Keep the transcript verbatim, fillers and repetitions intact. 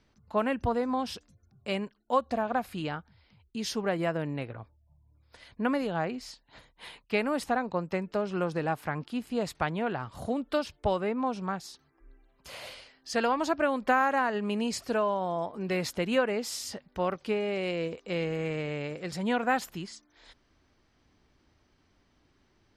con el Podemos en otra grafía y subrayado en negro. No me digáis que no estarán contentos los de la franquicia española. Juntos Podemos más. Se lo vamos a preguntar al ministro de Exteriores porque eh, el señor Dastis